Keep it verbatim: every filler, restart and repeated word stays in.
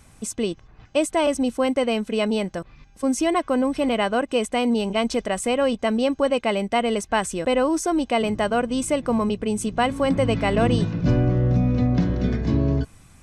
Split. Esta es mi fuente de enfriamiento. Funciona con un generador que está en mi enganche trasero y también puede calentar el espacio, pero uso mi calentador diésel como mi principal fuente de calor y...